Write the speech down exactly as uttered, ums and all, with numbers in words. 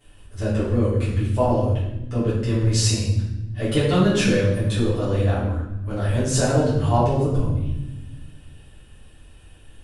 that the road could be followed, though but dimly seen. I kept on the trail until a late hour, when I unsaddled and hobbled the pony.